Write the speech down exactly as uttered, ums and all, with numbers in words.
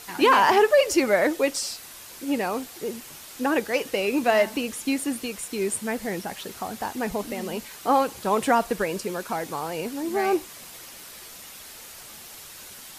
Oh, yeah, yeah, I had a brain tumor, which, you know, not a great thing, but yeah. the excuse is the excuse. My parents actually call it that. My whole family. Mm-hmm. Oh, don't drop the brain tumor card, Molly. I'm like, well, right.